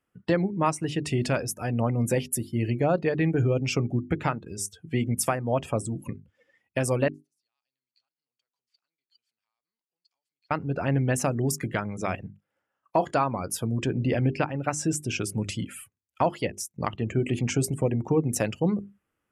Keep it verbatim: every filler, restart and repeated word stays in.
Der mutmaßliche Täter ist ein neunundsechzigjähriger, der den Behörden schon gut bekannt ist, wegen zwei Mordversuchen. Er soll letztes Jahr mit einem Messer losgegangen sein. Auch damals vermuteten die Ermittler ein rassistisches Motiv. Auch jetzt, nach den tödlichen Schüssen vor dem Kurdenzentrum,